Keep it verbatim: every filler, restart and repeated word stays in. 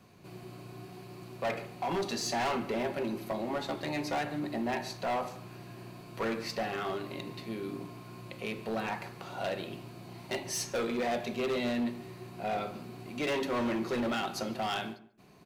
like almost a sound dampening foam or something inside them, and that stuff breaks down into a black putty. And so you have to get in, uh, get into them and clean them out sometimes.